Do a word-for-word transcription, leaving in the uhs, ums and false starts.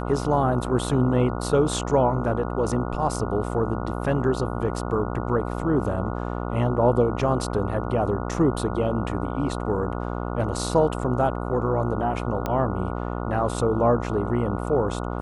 his lines were soon made so strong that it was impossible for the defenders of Vicksburg to break through them, and although Johnston had gathered troops again to the eastward, an assault from that quarter on the National Army, now so largely reinforced,